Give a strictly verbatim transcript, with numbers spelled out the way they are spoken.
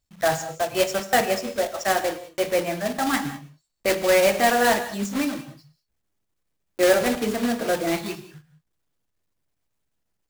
O sea, y eso estaría super, o sea, de, dependiendo del tamaño, te puede tardar quince minutos. Yo creo que en quince minutos lo tienes listo.